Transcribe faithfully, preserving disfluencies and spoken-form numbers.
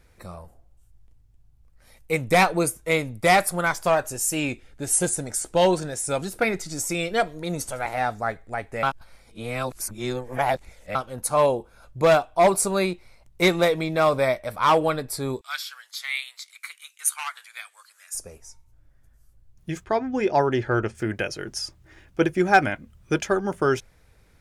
go. And that was, and that's when I started to see the system exposing itself. Just paying attention, seeing many stars I have like like that, yeah, and told. But ultimately, it let me know that if I wanted to usher in change, it could, it, it's hard to do that work in that space. You've probably already heard of food deserts, but if you haven't, the term refers